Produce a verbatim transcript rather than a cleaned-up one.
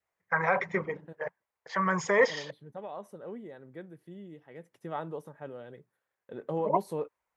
يعني هكتب ال... عشان ما انساش. انا مش متابع اصلا قوي يعني بجد، في حاجات كتير عنده اصلا حلوه يعني. هو بص هو